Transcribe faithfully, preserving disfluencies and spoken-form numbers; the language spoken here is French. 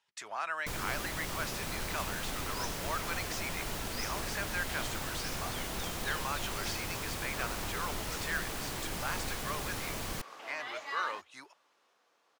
To honoring highly requested new colors from their award-winning seating, they always have their customers in mind. Their modular seating is made out of durable materials to last and grow with you. And with Burrow, you